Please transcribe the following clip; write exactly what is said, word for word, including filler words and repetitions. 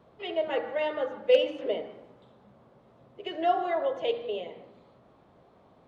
Living in my grandma's basement because nowhere will take me in.